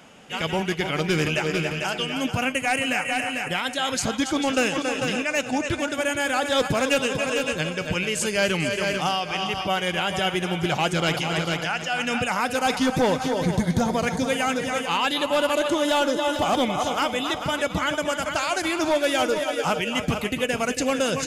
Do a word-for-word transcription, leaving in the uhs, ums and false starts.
കബൗണ്ടിക്ക് കടന്നു വരില്ല. അതൊന്നും പറഞ്ഞിട്ട് കാര്യമില്ല. രാജാവ് ശ്രദ്ധിക്കുന്നുണ്ട്. നിങ്ങളെ കൂട്ടിക്കൊണ്ടുവരാനാ രാജാവ് പറഞ്ഞത്. രണ്ട് പോലീസുകാരും ആ വെള്ളിപ്പാനെ രാജാവിന് മുമ്പിൽ ഹാജരാക്കി. രാജാവിന് മുമ്പിൽ ഹാജരാക്കിയപ്പോ പറക്കുകയാണ്, ആലിന് പോലെ പറക്കുകയാണ്. പാവം ആ വെള്ളിപ്പാന്റെ പാണ്ഡം താഴെ വീണു പോകുകയാണ്. ആ വെള്ളിപ്പ കിട്ടിക്കടെ വരച്ചുകൊണ്ട്